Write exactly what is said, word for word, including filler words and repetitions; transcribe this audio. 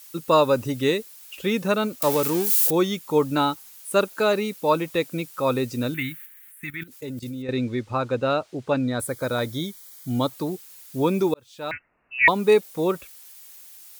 ಅಲ್ಪಾವಧಿಗೆ ಶ್ರೀಧರನ್ ಅವರು ಕೋಯಿಕ್ಕೋಡ್ನ ಸರ್ಕಾರಿ ಪಾಲಿಟೆಕ್ನಿಕ್ ಕಾಲೇಜಿನಲ್ಲಿ ಸಿವಿಲ್ ಎಂಜಿನಿಯರಿಂಗ್ ವಿಭಾಗದ ಉಪನ್ಯಾಸಕರಾಗಿ ಮತ್ತು ಒಂದು ವರ್ಷ ಬಾಂಬೆ ಪೋರ್ಟ್